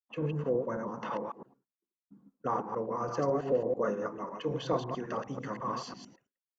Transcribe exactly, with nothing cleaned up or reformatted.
中貨櫃碼頭啊，南路亞洲貨櫃入流中心要搭邊架巴士？